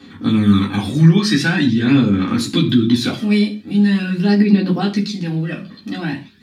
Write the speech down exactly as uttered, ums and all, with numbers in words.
un, un rouleau, c'est ça? Il y a un spot de, de surf. Oui, une vague, une droite qui déroule. Ouais.